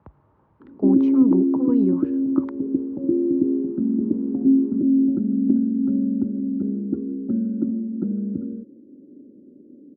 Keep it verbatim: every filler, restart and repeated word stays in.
Учим букву ёжик.